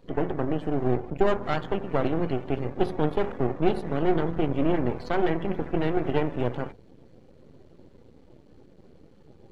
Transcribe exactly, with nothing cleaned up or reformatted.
गलत बनने शुरू हुए जो आप आजकल की गाड़ियों में देखते हैं। इस कॉन्सेप्ट को विल्स वाले नाम के इंजीनियर ने साल नाइनटीन फिफ्टी नाइन में डिजाइन किया था।